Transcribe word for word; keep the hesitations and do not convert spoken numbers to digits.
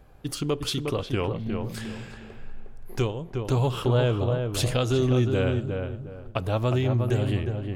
I třeba příklad, třeba jo, jo, jo. Do toho chléva přicházeli lidé a dávali jim dary.